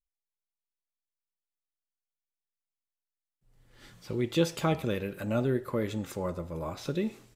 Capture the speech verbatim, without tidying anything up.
So we just calculated another equation for the velocity.